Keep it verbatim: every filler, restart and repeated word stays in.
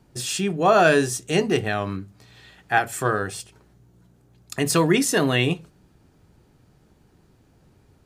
She was into him at first. And so recently,